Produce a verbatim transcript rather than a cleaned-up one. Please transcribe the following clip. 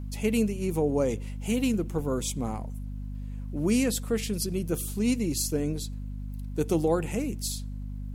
hating the evil way, hating the perverse mouth. We as Christians need to flee these things that the Lord hates.